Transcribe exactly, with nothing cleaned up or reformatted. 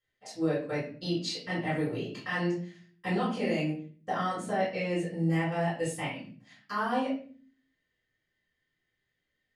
to work with each and every week? And I'm not kidding. The answer is never the same. I